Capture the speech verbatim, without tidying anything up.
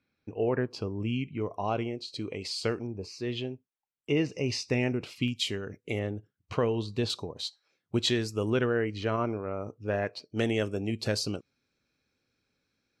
in order to lead your audience to a certain decision is a standard feature in prose discourse, which is the literary genre that many of the New Testament